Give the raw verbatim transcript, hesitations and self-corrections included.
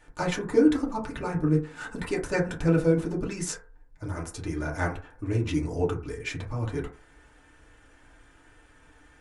"I shall go to the public library and get them to telephone for the police," announced Adela, and, raging audibly, she departed.